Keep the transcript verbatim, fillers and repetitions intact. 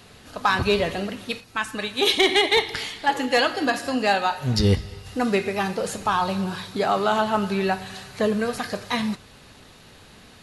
kepanggih datang mriki Mas mriki. Lajeng dalem tembah setunggal, Pak. Nggih. Nembe pikantuk sepaling. Ya Allah alhamdulillah. Dalem niku saged em